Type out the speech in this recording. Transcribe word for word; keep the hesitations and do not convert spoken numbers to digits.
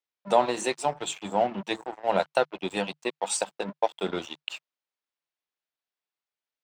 Dans les exemples suivants, nous découvrons la table de vérité pour certaines portes logiques.